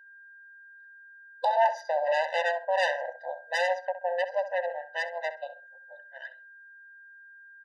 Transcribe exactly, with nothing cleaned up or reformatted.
La storia era ancora nota, ma la scomparsa era da tempo ormai.